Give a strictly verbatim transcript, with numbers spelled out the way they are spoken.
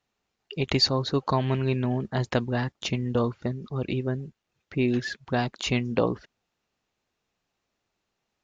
It is also commonly known as the black-chinned dolphin or even Peale's black-chinned dolphin.